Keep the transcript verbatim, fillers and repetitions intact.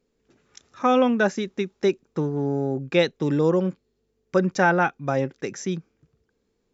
How long does it take to get to Lorong Penchalak by taxi?